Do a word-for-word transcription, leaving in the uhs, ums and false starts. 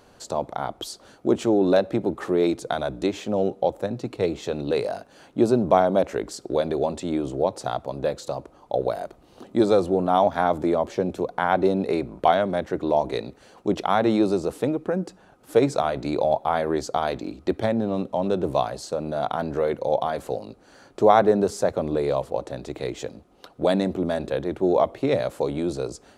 desktop apps, which will let people create an additional authentication layer using biometrics when they want to use WhatsApp on desktop or web. Users will now have the option to add in a biometric login, which either uses a fingerprint, Face I D or Iris I D, depending on, on the device, on uh, Android or iPhone, to add in the second layer of authentication. When implemented, it will appear for users